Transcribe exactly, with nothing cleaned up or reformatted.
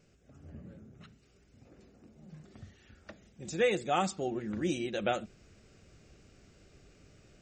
In today's gospel, we read about